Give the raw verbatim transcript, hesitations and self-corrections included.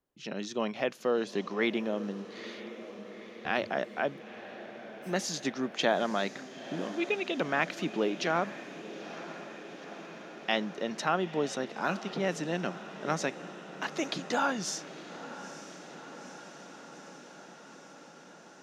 You know, he's going head first. They're grading him, and I, I, I messaged the group chat, and I'm like, "Are we gonna get a McAfee Blade job?" And and Tommy Boy's like, "I don't think he has it in him," and I was like, "I think he does."